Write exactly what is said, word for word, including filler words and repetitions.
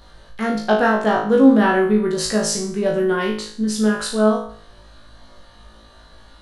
And about that little matter we were discussing the other night, Miss Maxwell?